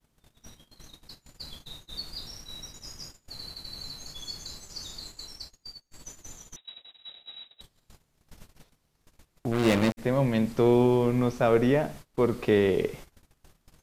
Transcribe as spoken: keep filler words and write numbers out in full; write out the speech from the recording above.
Uy, en este momento no sabría porque